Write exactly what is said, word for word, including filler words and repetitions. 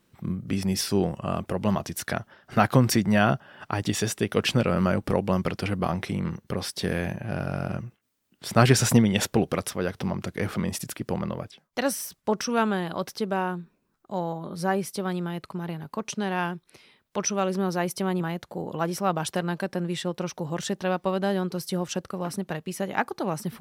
biznisu problematická. Na konci dňa aj tie sestry Kočnerové majú problém, pretože banky im proste e, snažia sa s nimi nespolupracovať, ak to mám tak eufemisticky pomenovať. Teraz počúvame od teba o zaisťovaní majetku Mariana Kočnera. Počúvali sme o zaisťovaní majetku Ladislava Bašternáka, ten vyšiel trošku horšie, treba povedať, on to stihol všetko vlastne prepísať. Ako to vlastne